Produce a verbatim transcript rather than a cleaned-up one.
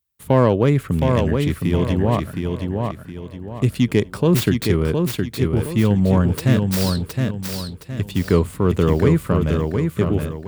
far away from the energy field you are. If you get closer to it, it will feel more intense. If you go further away from it, it will